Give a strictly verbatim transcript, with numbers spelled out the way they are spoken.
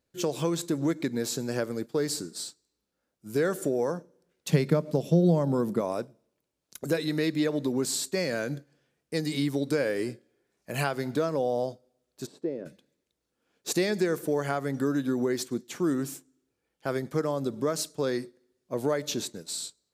host of wickedness in the heavenly places. Therefore, take up the whole armor of God, that you may be able to withstand in the evil day, and having done all, to stand. Stand therefore, having girded your waist with truth, having put on the breastplate of righteousness,